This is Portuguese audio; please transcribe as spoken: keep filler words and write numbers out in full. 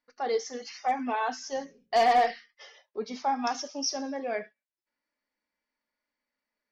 que pareça, o de farmácia, é, o de farmácia funciona melhor.